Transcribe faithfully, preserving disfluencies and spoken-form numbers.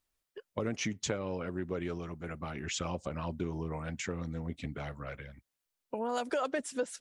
Why don't you tell everybody a little bit about yourself, and I'll do a little intro, and then we can dive right in. Well, I've got a bit of a